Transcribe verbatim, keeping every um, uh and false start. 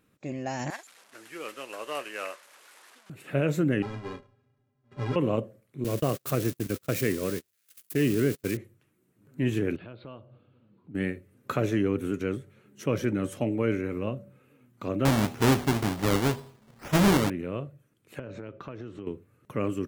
对啦。能就按照老大的呀。还是那有我老老大看起来看些有的，这有的这里，你这还啥没看些有的这确实能冲过人了，刚才你推推的这个，他那里啊，还是看些走，可能走